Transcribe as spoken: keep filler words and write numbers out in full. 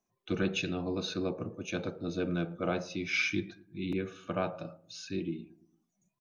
Туреччина оголосила про початок наземної операції «Щит Євфрата» в Сирії.